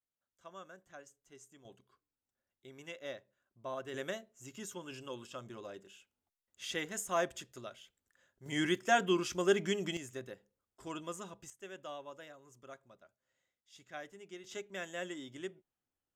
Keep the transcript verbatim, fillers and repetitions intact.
Tamamen ters teslim olduk. Emine E. Badeleme zikir sonucunda oluşan bir olaydır. Şeyhe sahip çıktılar. Müritler duruşmaları gün gün izledi. Korunmazı hapiste ve davada yalnız bırakmadı. Şikayetini geri çekmeyenlerle ilgili